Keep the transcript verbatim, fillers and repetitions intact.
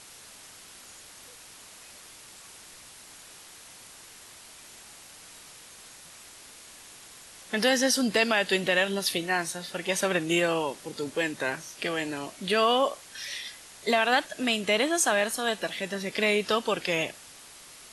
Entonces es un tema de tu interés las finanzas, porque has aprendido por tu cuenta. Qué bueno. Yo, la verdad, me interesa saber sobre tarjetas de crédito porque